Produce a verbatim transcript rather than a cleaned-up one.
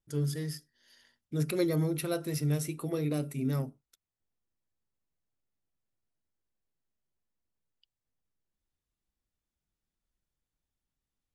Entonces, no es que me llame mucho la atención así como el gratinado.